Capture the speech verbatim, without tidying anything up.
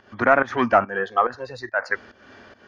L'estructura resultant de les noves necessitats econòmiques